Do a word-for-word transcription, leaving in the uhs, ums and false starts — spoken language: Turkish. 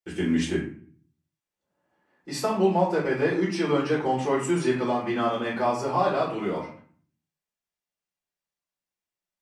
edilmişti. İstanbul Maltepe'de üç yıl önce kontrolsüz yıkılan binanın enkazı hala duruyor.